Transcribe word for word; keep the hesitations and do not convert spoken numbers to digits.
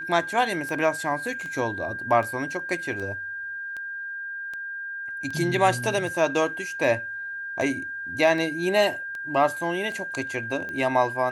maç var ya mesela, biraz şansı üç üç oldu. Barcelona çok kaçırdı. İkinci hmm. maçta da mesela dört üç de ay yani yine Barcelona yine çok kaçırdı. Yamal falan